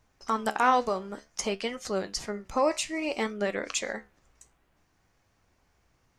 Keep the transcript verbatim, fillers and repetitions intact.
on the album take influence from poetry and literature.